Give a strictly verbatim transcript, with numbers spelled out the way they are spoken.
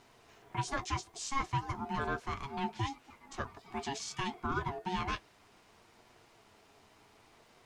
And it's not just surfing that will be on offer at Newquay, top British skateboard and B M X.